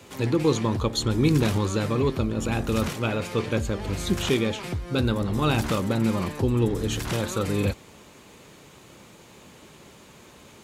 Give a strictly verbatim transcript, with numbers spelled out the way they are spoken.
Egy dobozban kapsz meg minden hozzávalót, ami az általad választott recepthez szükséges, benne van a maláta, benne van a komló és persze az élet.